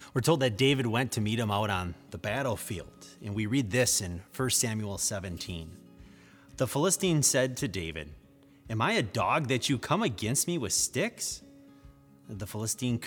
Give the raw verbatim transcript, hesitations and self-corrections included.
We're told that David went to meet him out on the battlefield, and we read this in First Samuel seventeen. The Philistine said to David, "Am I a dog that you come against me with sticks?" The Philistine